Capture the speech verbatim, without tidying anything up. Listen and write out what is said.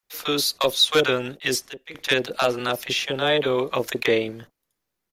Rufus of Sweden is depicted as an aficionado of the game.